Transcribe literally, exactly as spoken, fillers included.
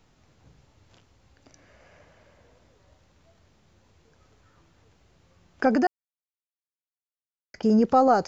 Когда неполадки